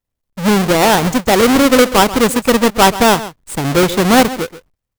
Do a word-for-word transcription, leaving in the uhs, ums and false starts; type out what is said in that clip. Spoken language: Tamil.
நீங்க அஞ்சு தலைமுறைகளை பார்த்து ரசிக்கிறத பார்த்தா சந்தோஷமா இருக்கு.